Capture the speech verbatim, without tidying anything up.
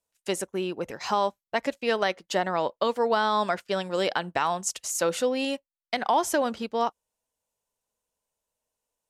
physically with your health. That could feel like general overwhelm or feeling really unbalanced socially. And also when people